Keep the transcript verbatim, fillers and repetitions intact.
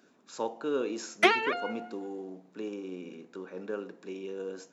soccer is difficult for me to play, to handle the players.